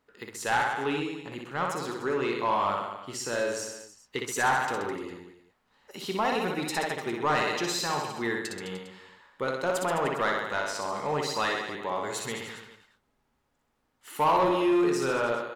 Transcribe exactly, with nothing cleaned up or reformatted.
exactly, and he pronounces it really odd. He says, exactly. He might even be technically right, it just sounds weird to me. But that's my only gripe with that song, only slightly bothers me. Follow You is a